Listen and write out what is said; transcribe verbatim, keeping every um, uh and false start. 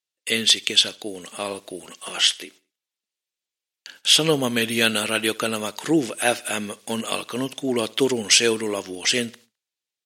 ensi kesäkuun alkuun asti. Sanomamedian radiokanava Groove F M on alkanut kuulua Turun seudulla vuosien